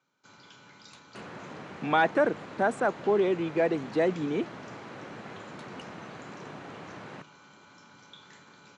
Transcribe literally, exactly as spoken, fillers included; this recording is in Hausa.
Matar ta sa koriyar riga da hijabi ne?